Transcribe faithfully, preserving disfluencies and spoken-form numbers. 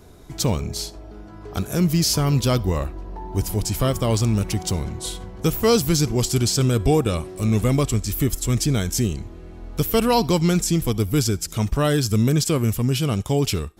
tons, an M V Sam Jaguar with forty-five thousand metric tons. The first visit was to the Seme border on November twenty-fifth, twenty nineteen. The federal government team for the visit comprised the Minister of Information and Culture,